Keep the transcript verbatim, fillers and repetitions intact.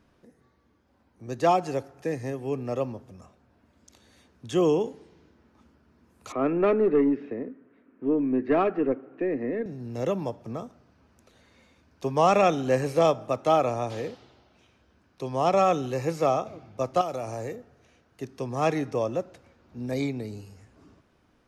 मिजाज रखते हैं वो नरम अपना। जो खानदानी रईस हैं वो मिजाज रखते हैं नरम अपना। तुम्हारा लहजा बता रहा है, तुम्हारा लहजा बता रहा है कि तुम्हारी दौलत नई नहीं है।